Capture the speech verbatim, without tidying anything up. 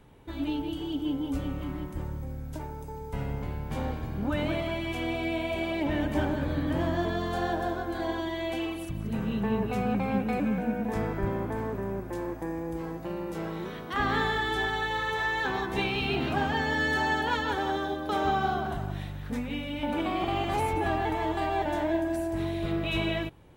Me, where the love lies clean, I'll be home for Christmas if